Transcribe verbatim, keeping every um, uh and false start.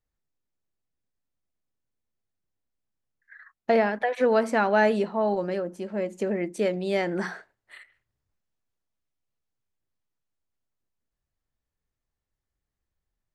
哎呀，但是我想，万一以后我们有机会就是见面呢？